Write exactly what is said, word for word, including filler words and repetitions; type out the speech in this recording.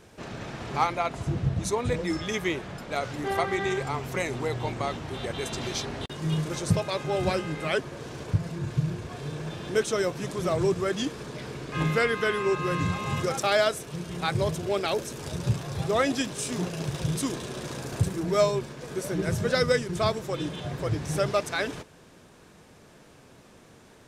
and that it's only the living that the family and friends will come back to their destination. We should stop alcohol while you drive. Make sure your vehicles are road ready, very, very road ready. Your tires are not worn out. Your engine too, too, to be well listened, especially when you travel for the for the December time.